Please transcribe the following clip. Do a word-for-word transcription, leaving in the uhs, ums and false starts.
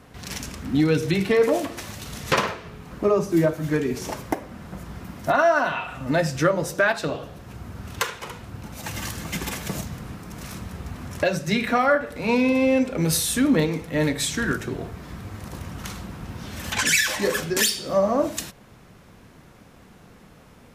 U S B cable. What else do we got for goodies? Ah, a nice Dremel spatula. S D card, and I'm assuming an extruder tool. Let's get this off.